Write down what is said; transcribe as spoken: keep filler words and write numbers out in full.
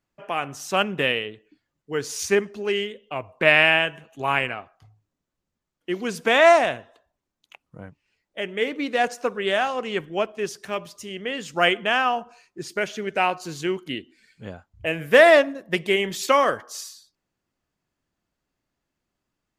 on Sunday was simply a bad lineup. It was bad. Right. And maybe that's the reality of what this Cubs team is right now, especially without Suzuki. Yeah. And then the game starts.